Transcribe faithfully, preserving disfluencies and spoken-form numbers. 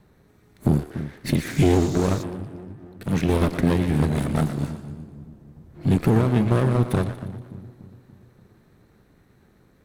S'il fuyait au bois, quand je le rappelais, il venait à ma voix. Nicolas, mais moi, j'entends.